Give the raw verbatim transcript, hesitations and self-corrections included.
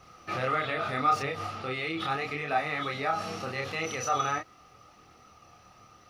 सर्वेट है, फेमस है, तो यही खाने के लिए लाए हैं भैया। तो देखते हैं कैसा बना है।